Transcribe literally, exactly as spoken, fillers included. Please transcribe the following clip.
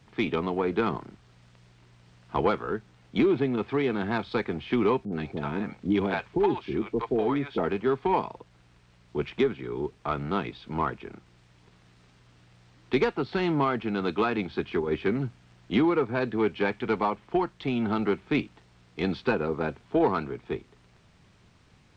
feet on the way down. However, using the three and a half second chute opening time, you had full chute before you started your fall, which gives you a nice margin. To get the same margin in the gliding situation, you would have had to eject at about fourteen hundred feet instead of at four hundred feet.